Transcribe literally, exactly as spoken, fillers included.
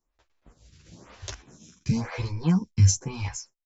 Ты охренел, стс?